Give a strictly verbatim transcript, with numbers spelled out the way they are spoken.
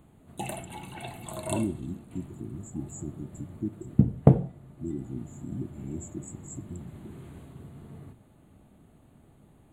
Henri ébrase la sympathie pétante, mais la jeune fille reste sur ses gardes.